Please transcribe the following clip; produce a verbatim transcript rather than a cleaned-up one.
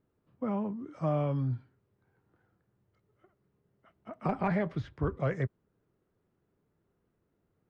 Well, um, I, I have a, a